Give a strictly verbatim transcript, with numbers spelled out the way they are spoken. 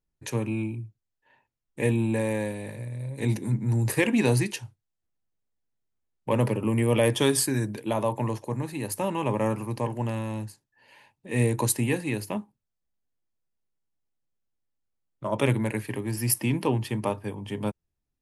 hecho el, el, eh, el- un cérvido, has dicho. Bueno, pero lo único que le ha hecho es, eh, le ha dado con los cuernos y ya está, ¿no? Le habrá roto algunas eh, costillas y ya está. No, pero que me refiero que es distinto a un chimpancé. Un chimpancé.